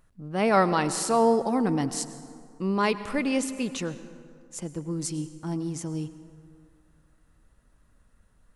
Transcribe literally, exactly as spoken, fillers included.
They are my sole ornaments, my prettiest feature, said the Woozy uneasily.